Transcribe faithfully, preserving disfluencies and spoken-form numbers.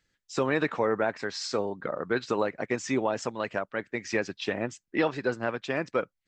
So many of the quarterbacks are so garbage that like I can see why someone like Kaepernick thinks he has a chance. He obviously doesn't have a chance, but